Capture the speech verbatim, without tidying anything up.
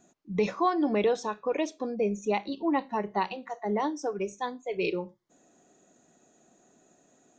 Dejó numerosa correspondencia y una carta en catalán sobre San Severo.